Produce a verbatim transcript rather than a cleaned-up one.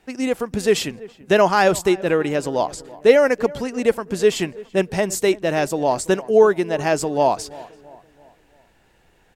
completely different position than Ohio State that already has a loss. They are in a completely different position than Penn State that has a loss, than Oregon that has a loss.